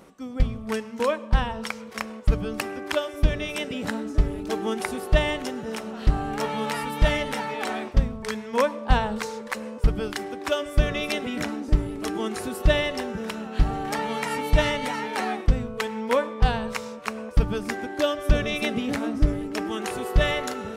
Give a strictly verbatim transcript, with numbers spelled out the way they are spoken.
Great when more eyes, flipping through the clouds, burning in the eyes of ones who standing there, of ones who standing there. Great when more eyes, flipping through the clouds, burning in the eyes of ones who standing there, of ones who standing there. Great when more eyes, flipping through the clouds, burning in the eyes of ones who standing there.